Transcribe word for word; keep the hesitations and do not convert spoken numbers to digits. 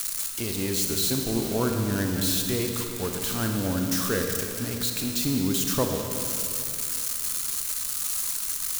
It is the simple, ordinary mistake or the time-worn trick that makes continuous trouble.